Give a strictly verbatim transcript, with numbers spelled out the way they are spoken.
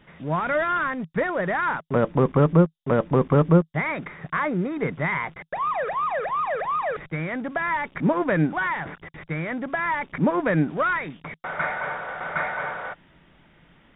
Water on. Fill it up. Boop, boop, boop, boop, boop, boop, boop, boop. Thanks. I needed that. Stand back. Moving left. Stand back. Moving right.